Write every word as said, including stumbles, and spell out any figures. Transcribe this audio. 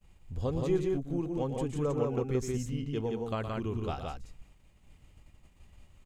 ভঞ্জের পুকুর পঞ্চচূড়া মণ্ডপে সিডি এবং কাঠগুঁড়োর কাজ।